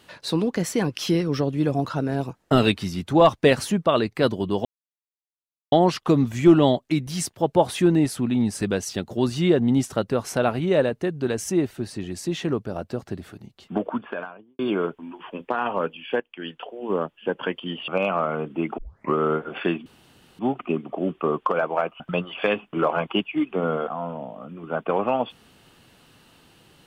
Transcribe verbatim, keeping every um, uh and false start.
sont donc assez inquiets aujourd'hui, Laurent Kramer. Un réquisitoire perçu par les cadres d'Orange comme violent et disproportionné, souligne Sébastien Crozier, administrateur salarié à la tête de la C F E C G C chez l'opérateur téléphonique. Beaucoup de salariés euh, nous font part du fait qu'ils trouvent cette réquisition vers euh, des groupes euh, Facebook, des groupes euh, collaboratifs, manifestent leur inquiétude euh, en nous interrogeant.